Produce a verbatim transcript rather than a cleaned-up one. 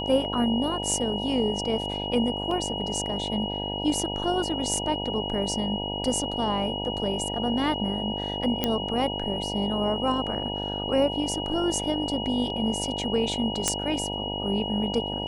They are not so used if, in the course of a discussion, you suppose a respectable person to supply the place of a madman, an ill-bred person, or a robber, or if you suppose him to be in a situation disgraceful or even ridiculous.